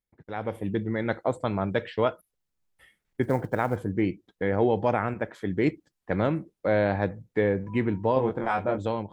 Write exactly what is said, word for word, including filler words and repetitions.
ممكن تلعبها في البيت بما انك اصلا ما عندكش وقت. انت ممكن تلعبها في البيت. آه، هو بار عندك في البيت، تمام. آه، هتجيب البار وتلعب بقى بزاويه